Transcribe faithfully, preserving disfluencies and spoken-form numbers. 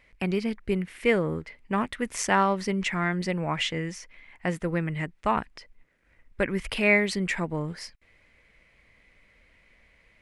and it had been filled not with salves and charms and washes, as the women had thought, but with cares and troubles.